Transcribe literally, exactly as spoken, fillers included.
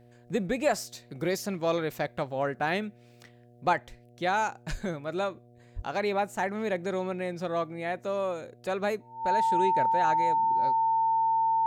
The biggest Grayson Waller effect of all time. But क्या मतलब अगर ये बात साइड में भी रख दे रोमन रेंस और रॉक नहीं आए तो चल भाई पहले शुरू ही करते हैं आगे।